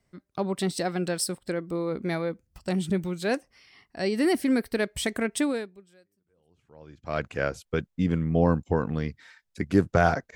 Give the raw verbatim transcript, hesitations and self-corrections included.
obu części Avengersów, które były, miały potężny budżet. Jedyne filmy, które przekroczyły budżet for all these podcasts, but even more importantly, to give back.